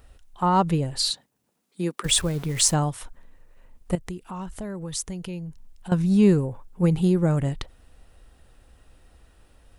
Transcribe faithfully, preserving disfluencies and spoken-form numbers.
obvious, you persuade yourself, that the author was thinking of you when he wrote it.